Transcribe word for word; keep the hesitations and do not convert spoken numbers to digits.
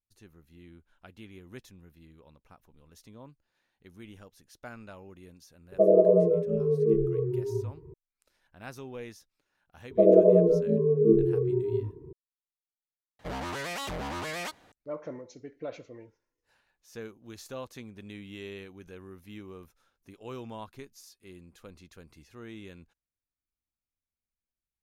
positive review, ideally a written review on the platform you're listening on. It really helps expand our audience and therefore continue to allow us to get great guests on. And as always, I hope you enjoyed the episode and Happy New Year. Welcome, it's a big pleasure for me. So we're starting the new year with a review of the oil markets in twenty twenty-three, and